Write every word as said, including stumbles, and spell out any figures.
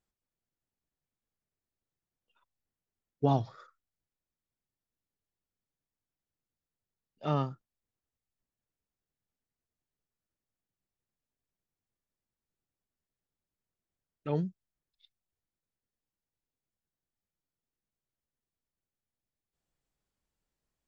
Wow. Ờ. Đúng.